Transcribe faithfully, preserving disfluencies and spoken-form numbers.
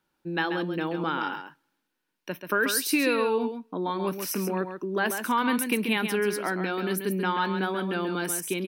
melanoma. The first two, along with some more less common skin cancers, are known as the non-melanoma skin